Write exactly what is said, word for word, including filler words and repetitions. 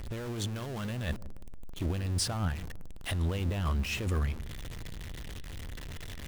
There was no one in it. He went inside and lay down shivering.